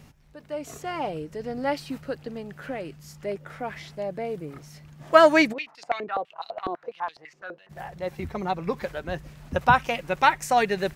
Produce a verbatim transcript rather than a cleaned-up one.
But they say that unless you put them in crates, they crush their babies. Well, we've, we've designed our, our pig houses so that, that if you come and have a look at them, the back, the back side of the